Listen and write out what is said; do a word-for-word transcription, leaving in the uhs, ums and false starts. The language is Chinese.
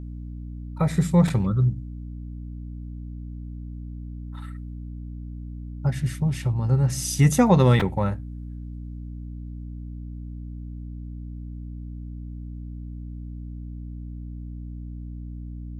他是说什么的？他是说什么的呢？邪教的吗？有关？